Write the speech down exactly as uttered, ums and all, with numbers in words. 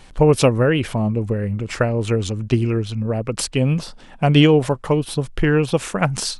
Poets are very fond of wearing the trousers of dealers in rabbit skins and the overcoats of peers of France.